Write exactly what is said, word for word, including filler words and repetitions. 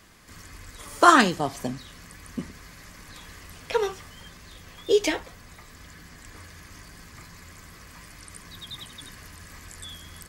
Five of them. Come on, eat up.